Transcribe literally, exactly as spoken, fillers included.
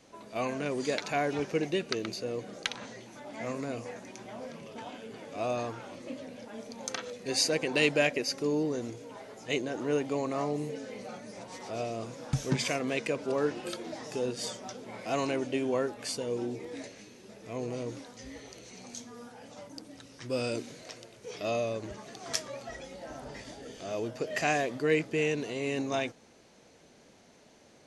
I don't know. We got tired and we put a dip in, so I don't know. Um, it's second day back at school and ain't nothing really going on. Uh, we're just trying to make up work because I don't ever do work, so I don't know. But um, uh, we put kayak grape in and like